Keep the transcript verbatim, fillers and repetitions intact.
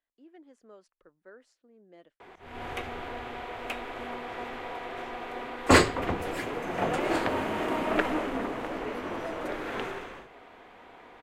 even his most perversely metaphysical.